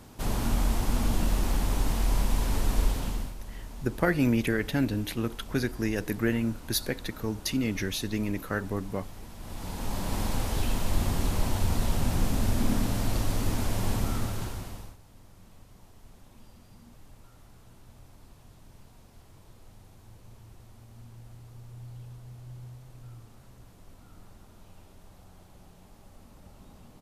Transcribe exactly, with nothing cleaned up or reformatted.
The parking meter attendant looked quizzically at the grinning, bespectacled teenager sitting in a cardboard box.